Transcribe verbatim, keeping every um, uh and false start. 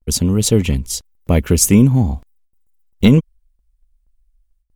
and Resurgence by Christine Hall. In